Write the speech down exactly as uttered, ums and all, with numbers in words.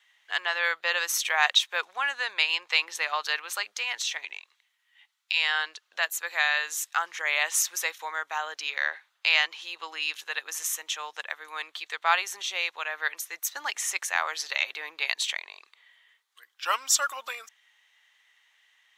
another bit of a stretch, but one of the main things they all did was like dance training. And that's because Andreas was a former balladeer, and he believed that it was essential that everyone keep their bodies in shape, whatever, and so they'd spend like six hours a day doing dance training. Like drum circle dance?